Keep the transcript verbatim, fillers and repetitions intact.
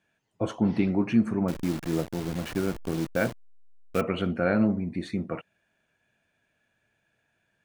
Els continguts informatius i la programació d'actualitat representaran un vint-i-cinc per cent.